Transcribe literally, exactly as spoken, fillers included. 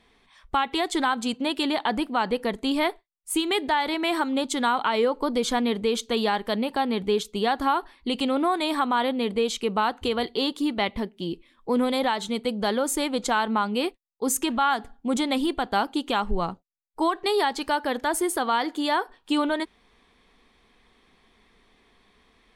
पार्टियां चुनाव जीतने के लिए अधिक वादे करती है। सीमित दायरे में हमने चुनाव आयोग को दिशा निर्देश तैयार करने का निर्देश दिया था, लेकिन उन्होंने हमारे निर्देश के बाद केवल एक ही बैठक की। उन्होंने राजनीतिक दलों से विचार मांगे, उसके बाद मुझे नहीं पता कि क्या हुआ। कोर्ट ने याचिकाकर्ता से सवाल किया कि उन्होंने